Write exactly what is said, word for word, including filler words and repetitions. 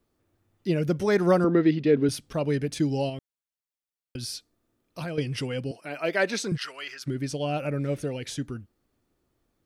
you know, the Blade Runner movie he did was probably a bit too long. It was highly enjoyable. I, like, I just enjoy his movies a lot. I don't know if they're like super